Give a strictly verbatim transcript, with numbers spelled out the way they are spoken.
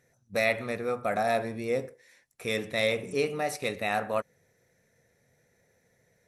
Bat मेरे पे पड़ा है अभी भी एक। खेलते हैं, एक एक मैच खेलते हैं यार, बहुत।